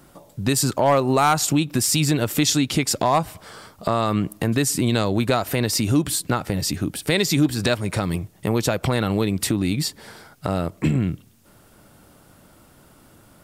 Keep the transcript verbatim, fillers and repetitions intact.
This is our last week. The season officially kicks off. Um, and this, you know, we got Fantasy Hoops, not Fantasy Hoops. Fantasy Hoops is definitely coming, in which I plan on winning two leagues. Uh,